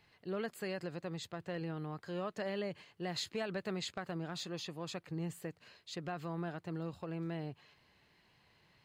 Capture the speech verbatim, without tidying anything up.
לא לציית לבית המשפט העליון, או הקריאות האלה להשפיע על בית המשפט, אמירה של יושב ראש הכנסת, שבא ואומר, אתם לא יכולים